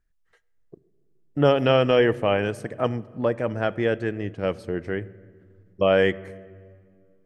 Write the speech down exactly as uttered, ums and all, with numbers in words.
No, no, no, you're fine. It's like I'm like I'm happy I didn't need to have surgery. Like